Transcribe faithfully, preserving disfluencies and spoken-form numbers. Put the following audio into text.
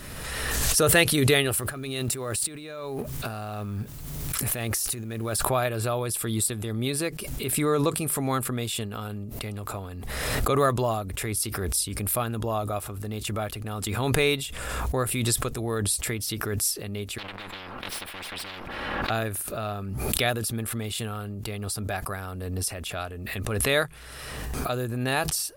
So thank you, Daniel, for coming into our studio. Um, thanks to the Midwest Quiet, as always, for use of their music. If you are looking for more information on Daniel Cohen, go to our blog, Trade Secrets. You can find the blog off of the Nature Biotechnology homepage, or if you just put the words Trade Secrets and Nature, that's the first result. I've um, gathered some information on Daniel, some background and his headshot, and, and put it there. Other than that,